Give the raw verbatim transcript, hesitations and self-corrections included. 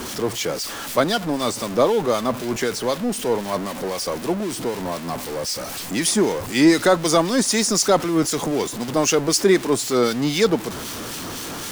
в час. Понятно, у нас там дорога, она получается в одну сторону одна полоса, в другую сторону одна полоса. И все. И как бы за мной, естественно, скапливается хвост. Ну, потому что я быстрее просто не еду.